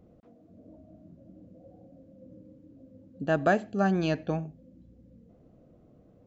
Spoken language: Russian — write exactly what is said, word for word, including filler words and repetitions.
добавь планету